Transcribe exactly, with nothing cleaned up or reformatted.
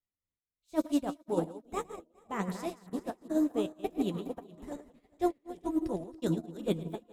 Sau khi đọc bộ tắc, bạn sẽ hiểu rõ hơn về trách nhiệm của bản thân trong tuân thủ những quy định